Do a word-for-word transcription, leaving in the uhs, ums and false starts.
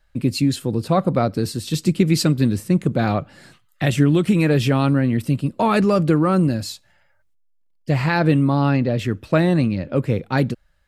think it's useful to talk about this is just to give you something to think about as you're looking at a genre and you're thinking, oh, I'd love to run this, to have in mind as you're planning it, okay, I